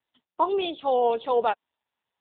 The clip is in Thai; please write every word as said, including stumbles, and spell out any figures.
ต้องมีโชว์โชว์แบบ